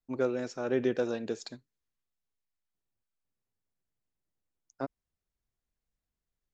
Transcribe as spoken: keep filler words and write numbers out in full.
हम कर रहे हैं, सारे डेटा साइंटिस्ट हैं। हाँ।